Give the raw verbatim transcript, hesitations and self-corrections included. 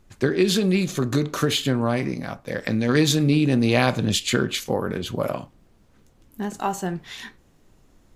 There is a need for good Christian writing out there, and there is a need in the Adventist church for it as well. That's awesome.